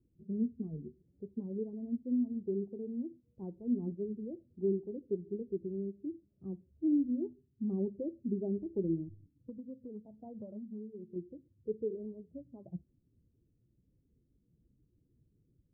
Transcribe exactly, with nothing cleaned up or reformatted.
Mini smiley. তো smiley বানানোর জন্য আমি গোল করে নিয়ে তারপর নজল দিয়ে গোল করে চোখগুলো কেটে নিয়েছি আর চুন দিয়ে মাউথের ডিজাইনটা করে নিয়েছি। সেদিকে তেলটা প্রায় গরম হয়ে এসেছে। তো তেলের মধ্যে সব